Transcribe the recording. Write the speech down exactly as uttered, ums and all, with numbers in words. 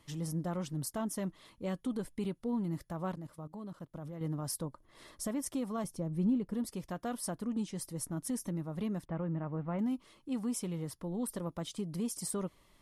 железнодорожным станциям и оттуда в переполненных товарных вагонах отправляли на восток. Советские власти обвинили крымских татар в сотрудничестве с нацистами во время Второй мировой войны и выселили с полуострова почти двести сорок